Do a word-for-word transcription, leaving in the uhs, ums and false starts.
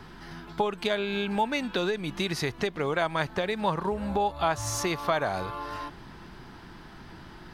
porque al momento de emitirse este programa estaremos rumbo a Sefarad.